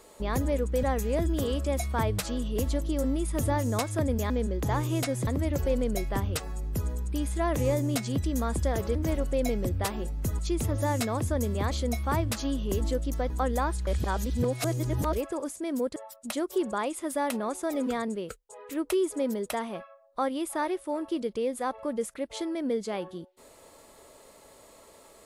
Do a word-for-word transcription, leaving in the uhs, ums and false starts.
निन्यानवे रुपए का Realme eight S five G है जो कि उन्नीस हजार नौ सौ निन्यानवे मिलता है, दो सौ नन्यानवे रुपए में मिलता है। तीसरा Realme जी टी Master अठानवे रुपए में मिलता है, पच्चीस हजार नौ सौ निन्यानवे फाइव जी है जो कि पच और लास्ट का तो उसमें मोटो जो कि बाईस हजार नौ सौ निन्यानवे रुपीज में मिलता है। और ये सारे फोन की डिटेल्स आपको डिस्क्रिप्शन में मिल जाएगी।